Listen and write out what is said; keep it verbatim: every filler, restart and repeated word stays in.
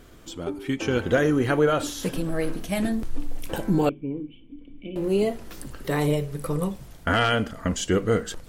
It's about the future. Today we have with us Vicky Marie Buchanan, Mike Lawrence, Ian Weir, Diane McConnell, and I'm Stuart Burks.